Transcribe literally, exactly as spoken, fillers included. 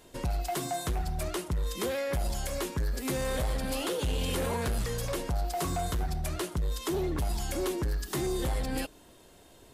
Yeah, yeah. Let me eat you. Let me